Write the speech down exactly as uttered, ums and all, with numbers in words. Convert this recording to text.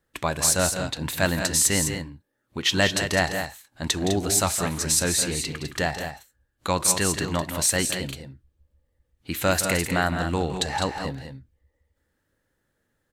by the serpent and fell into sin, which led to death and to all the sufferings associated with death, God still did not forsake him. He first gave man the law to help him.